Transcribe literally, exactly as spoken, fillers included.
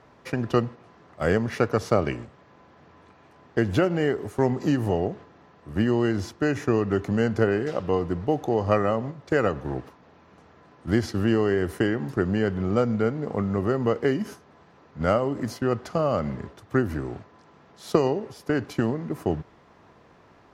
Washington, I am Shaka Sally. A Journey from Evil, V O A's special documentary about the Boko Haram terror group. This V O A film premiered in London on November eighth. Now it's your turn to preview. So stay tuned for